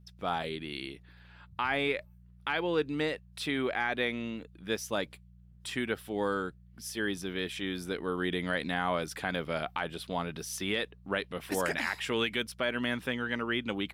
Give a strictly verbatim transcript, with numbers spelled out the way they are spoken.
Spidey. I I will admit to adding this like two to four series of issues that we're reading right now as kind of a I just wanted to see it right before an actually good Spider-Man thing we're going to read in a week